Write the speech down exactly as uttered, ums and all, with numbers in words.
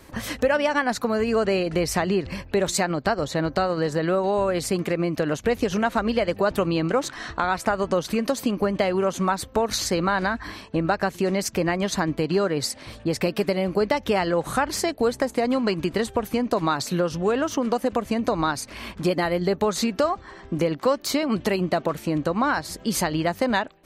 Pero había ganas, como digo, de, de salir, pero se ha notado, se ha notado desde luego ese incremento en los precios. Una familia de cuatro miembros ha gastado doscientos cincuenta euros más por semana en vacaciones que en años anteriores. Y es que hay que tener en cuenta que alojarse cuesta este año un veintitrés por ciento más, los vuelos un doce por ciento más, llenar el depósito del coche un treinta por ciento más y salir a cenar